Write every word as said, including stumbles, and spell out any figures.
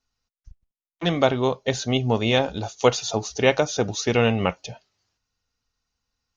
Sin embargo, ese mismo día las fuerzas austriacas se pusieron en marcha.